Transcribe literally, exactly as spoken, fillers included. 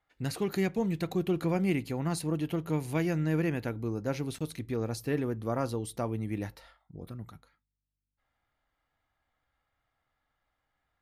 Насколько я помню, такое только в Америке. У нас вроде только в военное время так было. Даже Высоцкий пел: расстреливать два раза уставы не велят. Вот оно как.